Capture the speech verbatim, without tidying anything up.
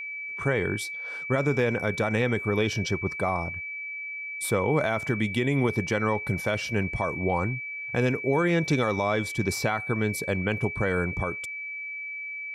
prayers, rather than a dynamic relationship with God. So, after beginning with a general confession in part one, and then orienting our lives to the sacraments and mental prayer in part two,